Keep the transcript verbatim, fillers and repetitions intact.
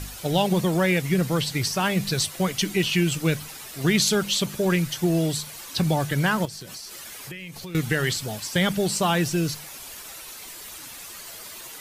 along with an array of university scientists, point to issues with research supporting tools to mark analysis. They include very small sample sizes,